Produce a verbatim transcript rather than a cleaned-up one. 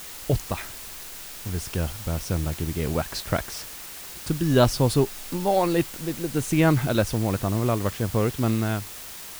åtta. Och vi ska börja sända Gbg Wax Tracks. Tobias har så vanligt blivit lite sen. Eller som vanligt, han har väl aldrig varit sen förut. Men eh,